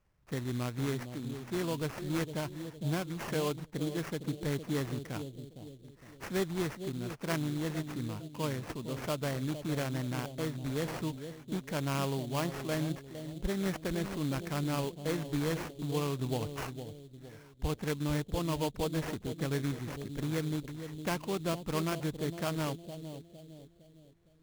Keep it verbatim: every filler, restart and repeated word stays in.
vijesti iz cijeloga svijeta na više od trideset pet jezika. Sve vijesti na stranim jezicima koje su do sada emitirane na es be esu i kanalu Wiseland premještene su na kanal es be es World Watch. Potrebno je ponovo podesiti televizijski prijemnik tako da pronađete kanal